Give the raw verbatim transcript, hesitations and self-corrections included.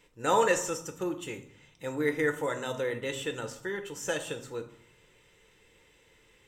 known as Sister Poochie, and we're here for another edition of Spiritual Sessions with